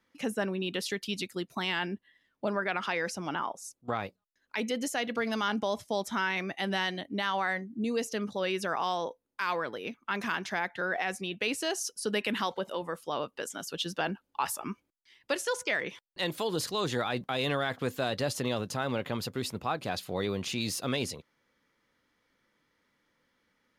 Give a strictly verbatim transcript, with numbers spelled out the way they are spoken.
because then we need to strategically plan when we're going to hire someone else. Right. I did decide to bring them on both full time. And then now our newest employees are all hourly on contract or as need basis, so they can help with overflow of business, which has been awesome. But it's still scary. And full disclosure, I, I interact with uh, Destiny all the time when it comes to producing the podcast for you, and she's amazing.